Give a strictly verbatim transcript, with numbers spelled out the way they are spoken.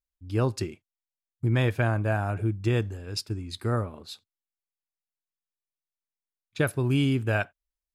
guilty. We may find out who did this to these girls. Jeff believed that